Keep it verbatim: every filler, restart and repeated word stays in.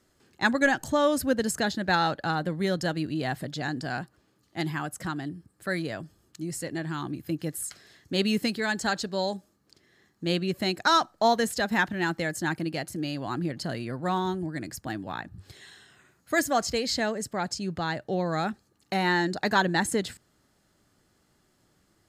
And we're going to close with a discussion about uh, the real W E F agenda and how it's coming for you. You sitting at home, you think it's, maybe you think you're untouchable. Maybe you think, oh, all this stuff happening out there, it's not going to get to me. Well, I'm here to tell you you're wrong. We're going to explain why. First of all, today's show is brought to you by Aura. And I got a message